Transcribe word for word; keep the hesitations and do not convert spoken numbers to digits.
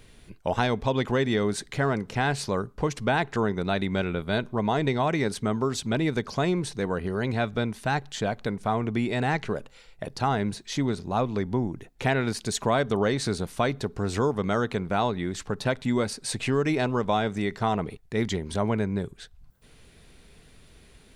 Ohio Public Radio's Karen Kassler pushed back during the ninety-minute event, reminding audience members many of the claims they were hearing have been fact-checked and found to be inaccurate. At times, she was loudly booed. Candidates described the race as a fight to preserve American values, protect U S security, and revive the economy. Dave James, O N N News.